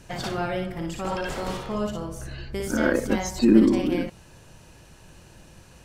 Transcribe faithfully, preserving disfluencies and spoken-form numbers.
that you are in control of both portals. This next test could take a